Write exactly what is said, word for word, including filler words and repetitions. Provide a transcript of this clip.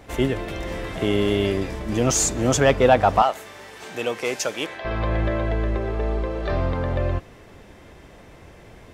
Y yo no, yo no sabía que era capaz de lo que he hecho aquí.